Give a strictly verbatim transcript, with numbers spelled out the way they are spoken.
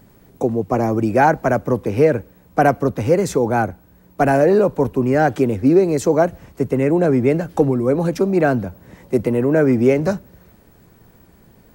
como para abrigar, para proteger, para proteger ese hogar, para darle la oportunidad a quienes viven en ese hogar de tener una vivienda, como lo hemos hecho en Miranda, de tener una vivienda